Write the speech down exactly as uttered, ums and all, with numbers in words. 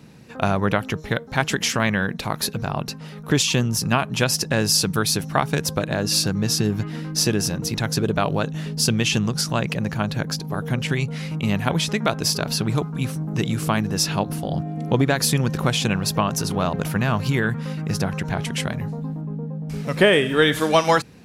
uh, where Doctor P- Patrick Schreiner talks about Christians not just as subversive prophets, but as submissive citizens. He talks a bit about what submission looks like in the context of our country and how we should think about this stuff. So we hope we f- that you find this helpful. We'll be back soon with the question and response as well. But for now, here is Doctor Patrick Schreiner. Okay, you ready for one more?